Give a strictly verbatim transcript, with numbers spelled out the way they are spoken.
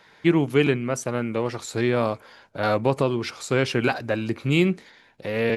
هيرو فيلن مثلا اللي هو شخصية آه، بطل وشخصية شر، لا ده الاتنين